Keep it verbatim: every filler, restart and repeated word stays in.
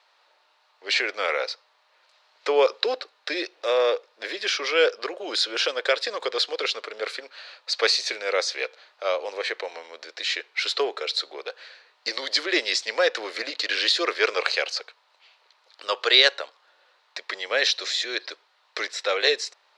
в очередной раз, то тут ты э, видишь уже другую совершенно картину, когда смотришь, например, фильм «Спасительный рассвет». Э, он вообще, по-моему, две тысячи шестого, кажется, года. И на удивление снимает его великий режиссер Вернер Херцог. Но при этом ты понимаешь, что все это представляется